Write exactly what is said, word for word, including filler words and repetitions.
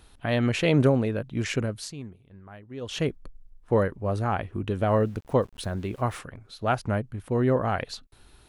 I am ashamed only that you should have seen me in my real shape, for it was I who devoured the corpse and the offerings last night before your eyes.